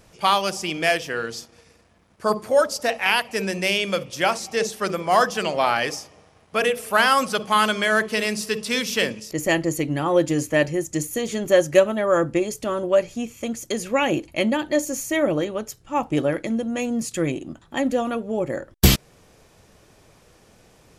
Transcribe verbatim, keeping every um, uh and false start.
policy measures purports to act in the name of justice for the marginalized, but it frowns upon American institutions. DeSantis acknowledges that his decisions as governor are based on what he thinks is right and not necessarily what's popular in the mainstream. I'm Donna Warder.